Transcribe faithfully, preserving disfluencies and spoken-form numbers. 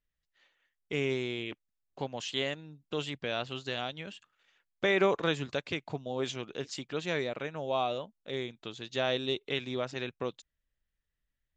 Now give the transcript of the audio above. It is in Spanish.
eh, como cientos y pedazos de años, pero resulta que como eso, el ciclo se había renovado, eh, entonces ya él, él iba a ser el próximo.